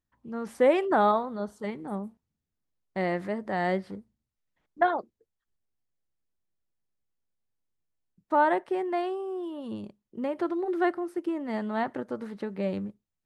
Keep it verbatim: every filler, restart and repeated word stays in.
Não sei não, não sei não. É verdade. Não, fora que nem nem todo mundo vai conseguir, né? Não é pra todo videogame.